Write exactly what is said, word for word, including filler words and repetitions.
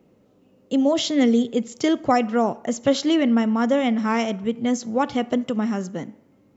Emotionally, it's still quite raw, especially when my mother and I had witnessed what happened to my husband.